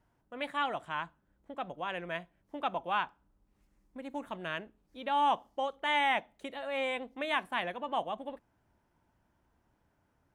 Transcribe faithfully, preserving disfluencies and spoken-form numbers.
มันไม่เข้าหรอคะผู้กำกับบอกว่าอะไรรู้ไหมผู้กำกับบอกว่าไม่ได้พูดคำนั้นอีดอกโป๊ะแตกคิดเอาเองไม่อยากใส่แล้วก็มาบอกว่าผู้กำกับ